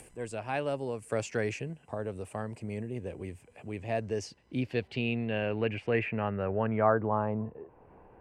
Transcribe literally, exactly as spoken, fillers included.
There's a high level of frustration, part of the farm community, that we've we've had this E fifteen uh, legislation on the one yard line